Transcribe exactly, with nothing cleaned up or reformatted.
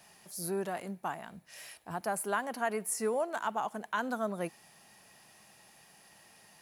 Söder in Bayern. Da hat das lange Tradition, aber auch in anderen Regionen.